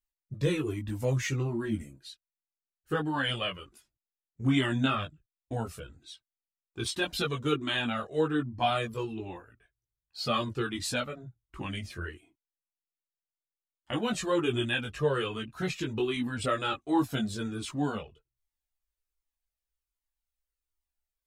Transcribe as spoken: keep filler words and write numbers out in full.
Daily Devotional Readings. February eleventh. We are not orphans. The steps of a good man are ordered by the Lord. Psalm thirty-seven, twenty-three. I once wrote in an editorial that Christian believers are not orphans in this world.